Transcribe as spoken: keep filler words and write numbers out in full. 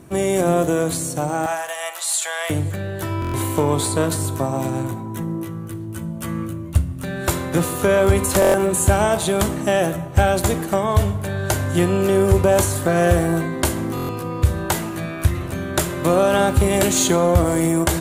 The other side and your strength forced a smile. The fairy tale inside your head has become your new best friend. But I can assure you